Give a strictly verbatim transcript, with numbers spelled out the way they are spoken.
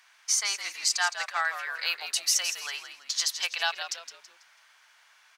Safe if you stop the car if you're able to safely, to just pick it up and